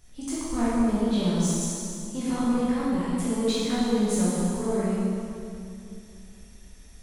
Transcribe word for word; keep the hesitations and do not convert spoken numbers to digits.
He took part in many jousts. He fought many combats in which he covered himself with glory.